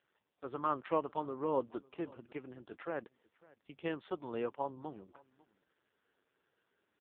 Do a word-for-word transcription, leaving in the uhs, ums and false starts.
As a man trod upon the road that Tib had given him to tread, he came suddenly upon Mung.